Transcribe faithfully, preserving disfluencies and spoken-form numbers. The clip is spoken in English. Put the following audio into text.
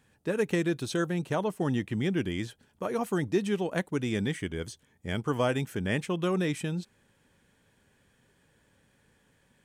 dedicated to serving California communities by offering digital equity initiatives and providing financial donations